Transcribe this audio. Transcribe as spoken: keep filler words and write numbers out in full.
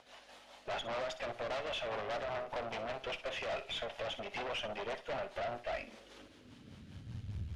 Las nuevas temporadas agregaron un condimento especial: ser transmitidos en directo en el prime time.